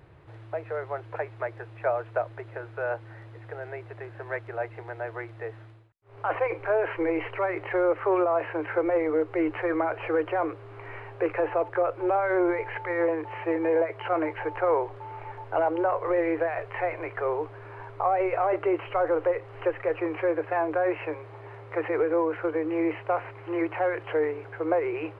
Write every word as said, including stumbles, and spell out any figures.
Make sure everyone's pacemaker's charged up because uh, it's going to need to do some regulating when they read this. I think personally straight to a full licence for me would be too much of a jump because I've got no experience in electronics at all and I'm not really that technical. I, I did struggle a bit just getting through the foundation because it was all sort of new stuff, new territory for me.